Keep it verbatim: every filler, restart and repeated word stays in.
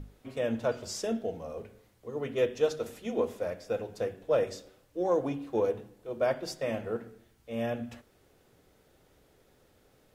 We can touch a simple mode where we get just a few effects that will take place, or we could go back to standard and